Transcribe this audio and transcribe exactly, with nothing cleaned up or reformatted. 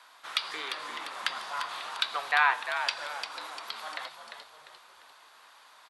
บีบลงด้าน